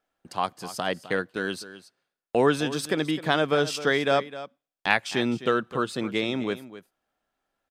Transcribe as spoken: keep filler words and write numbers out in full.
talk to side characters? Or is it just going to be kind of a straight up action third person game with